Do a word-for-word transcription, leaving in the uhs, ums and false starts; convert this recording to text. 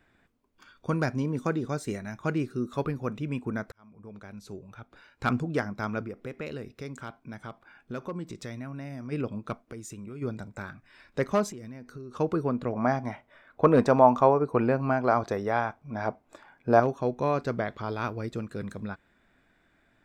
คนแบบนี้มีข้อดีข้อเสียนะข้อดีคือเขาเป็นคนที่มีคุณธรรมอุดมการณ์สูงครับทำทุกอย่างตามระเบียบเป๊ะๆเลยเคร่งครัดนะครับแล้วก็มีจิตใจแน่วแน่ไม่หลงกับไปสิ่งยั่วยวนต่างๆแต่ข้อเสียเนี่ยคือเขาเป็นคนตรงมากไงคนอื่นจะมองเขาว่าเป็นคนเรื่องมากแล้วเอาใจยากนะครับแล้วเขาก็จะแบกภาระไว้จนเกินกำลัง